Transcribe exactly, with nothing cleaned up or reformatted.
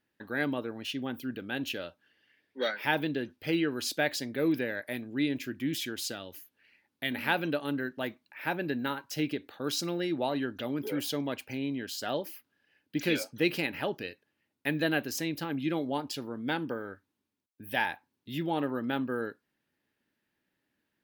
My grandmother, when she went through dementia, right. having to pay your respects and go there and reintroduce yourself and mm-hmm. having to under like having to not take it personally while you're going yeah. through so much pain yourself because yeah. they can't help it. And then at the same time, you don't want to remember that. You want to remember